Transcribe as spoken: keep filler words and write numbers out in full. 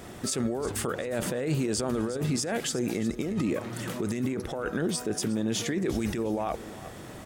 Some work for A F A. He is on the road. He's actually in India with India Partners. That's a ministry that we do a lot